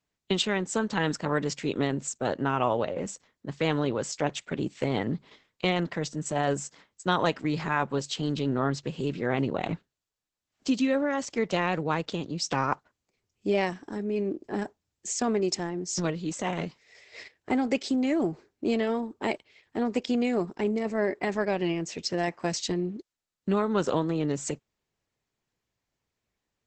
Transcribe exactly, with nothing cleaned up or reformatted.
Insurance sometimes covered his treatments, but not always. The family was stretched pretty thin. And Kirsten says it's not like rehab was changing Norm's behavior anyway. Did you ever ask your dad, why can't you stop? Yeah, I mean, uh, so many times. What did he say? I don't think he knew, you know? I, I don't think he knew. I never, ever got an answer to that question. Norm was only in his sixties.